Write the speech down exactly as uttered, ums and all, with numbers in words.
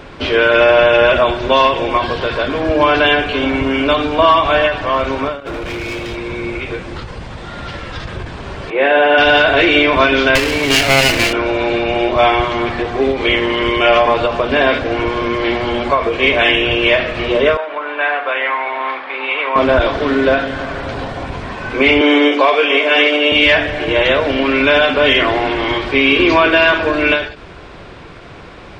شاء الله ما اقتتلوا ولكن الله يفعل ما يريد يا أيها الذين آمنوا أنفقوا مما رزقناكم من قبل أن يأتي يوم لا بيع فيه ولا خلة من قبل أن يأتي يوم لا بيع فيه ولا خلة